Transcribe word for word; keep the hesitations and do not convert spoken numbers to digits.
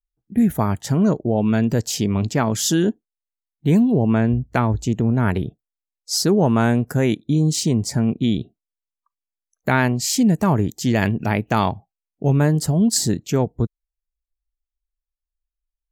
律法成了我们的启蒙教师，领我们到基督那里，使我们可以因信称义。但信的道理既然来到，我们从此就不